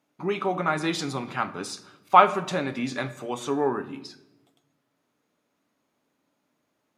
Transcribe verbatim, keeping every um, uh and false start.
Greek organizations on campus, five fraternities and four sororities.